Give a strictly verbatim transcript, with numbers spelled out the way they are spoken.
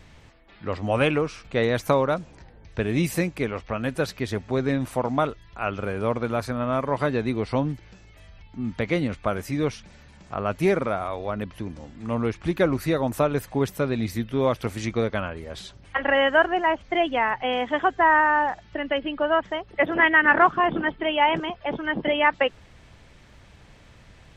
Los modelos que hay hasta ahora predicen que los planetas que se pueden formar alrededor de las enanas rojas, ya digo, son pequeños, parecidos a la Tierra o a Neptuno. Nos lo explica Lucía González Cuesta del Instituto Astrofísico de Canarias. Alrededor de la estrella eh, G J treinta y cinco doce es una enana roja, es una estrella M, es una estrella pequeña.